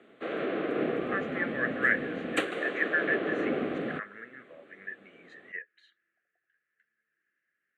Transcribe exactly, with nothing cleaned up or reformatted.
Osteoarthritis is a degenerative disease commonly involving the knees and hips.